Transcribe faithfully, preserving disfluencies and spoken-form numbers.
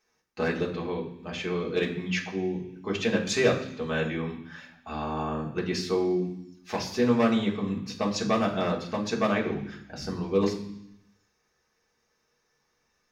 tadyhle toho našeho rybníčku jako ještě nepřijat, to médium. A lidi jsou fascinovaní, jako co tam třeba, na, co tam třeba najdou. Já jsem mluvil s